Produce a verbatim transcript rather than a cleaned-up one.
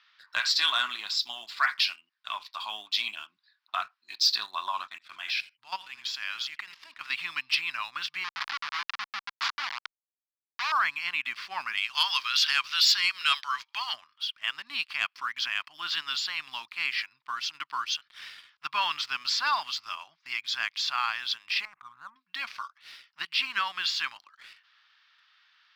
That's still only a small fraction of the whole genome, but it's still a lot of information. Balding says you can think of the human genome as being... Barring any deformity, all of us have the same number of bones, and the kneecap, for example, is in the same location, person to person. The bones themselves, though, the exact size and shape of them, differ. The genome is similar.